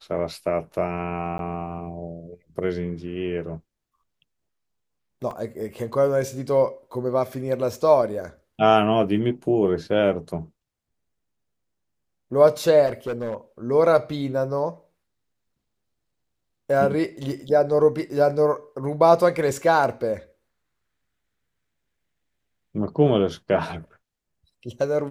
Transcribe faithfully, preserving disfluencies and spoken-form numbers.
sarà stata una presa in giro. No, è è che ancora non hai sentito come va a finire la storia. Ah no, dimmi pure, certo. Lo accerchiano, lo rapinano e arri- gli, gli hanno rubi- gli hanno rubato anche le scarpe. Ma come le scarpe? Gli hanno